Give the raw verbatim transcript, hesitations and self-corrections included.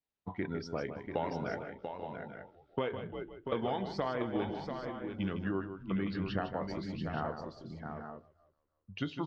in this like bottleneck, bottleneck. But, but, but alongside with, you know, your amazing chatbot system you have, just for